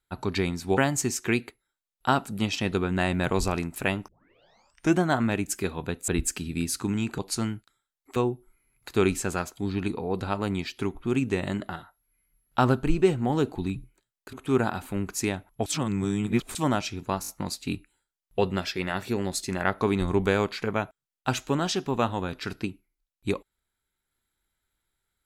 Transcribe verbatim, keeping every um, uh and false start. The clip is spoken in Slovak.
ako James Watt, Francis Crick a v dnešnej dobe najmä Rosalind Franklin, teda na amerického vedca britských výskumníkov, ktorí sa zaslúžili o odhalenie štruktúry dé en á. Ale príbeh molekuly, štruktúra a funkcia očrňujú množstvo našich vlastností, od našej náchylnosti na rakovinu hrubého čreva až po naše povahové črty, je